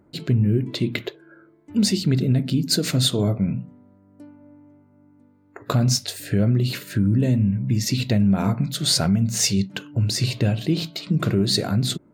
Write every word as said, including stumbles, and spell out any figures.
benötigt, um sich mit Energie zu versorgen. Du kannst förmlich fühlen, wie sich dein Magen zusammenzieht, um sich der richtigen Größe anzupassen.